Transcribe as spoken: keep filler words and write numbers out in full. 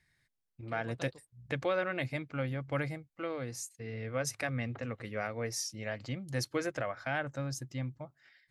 ¿Qué Vale, aportas te, tú? te puedo dar un ejemplo. Yo, por ejemplo, este, básicamente lo que yo hago es ir al gym después de trabajar todo este tiempo.